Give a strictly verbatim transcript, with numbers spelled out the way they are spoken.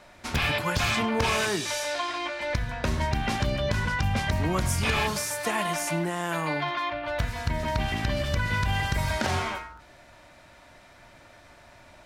The question was, what's your status now?